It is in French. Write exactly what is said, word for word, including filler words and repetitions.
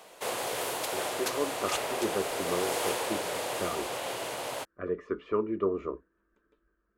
La très grande partie des bâtiments sont tous disparus, à l'exception du donjon.